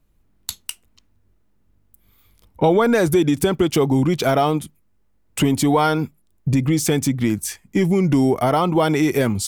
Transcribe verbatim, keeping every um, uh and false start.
On Wednesday, the temperature go reach around twenty-one degrees centigrade, even though around one a m